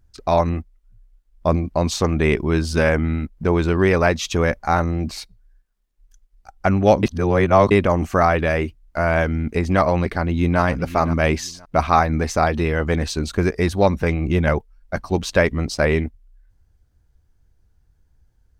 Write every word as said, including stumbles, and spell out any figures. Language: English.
on on on Sunday. It was um, there was a real edge to it, and and what Deloitte did on Friday um, is not only kind of unite the fan base behind this idea of innocence, because it is one thing, you know, a club statement saying